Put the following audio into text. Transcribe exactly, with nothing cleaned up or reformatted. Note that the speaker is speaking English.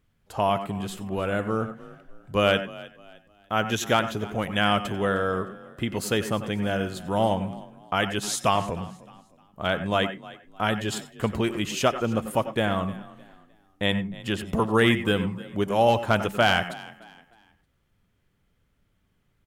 talk and just whatever. But I've just gotten to the point now to where people say something that is wrong, I just stomp them. I, like, I just completely shut them the fuck down and just berate them with all kinds of facts.